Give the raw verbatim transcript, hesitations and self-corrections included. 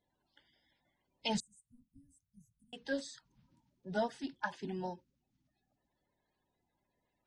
En sus propios escritos, Duffy afirmó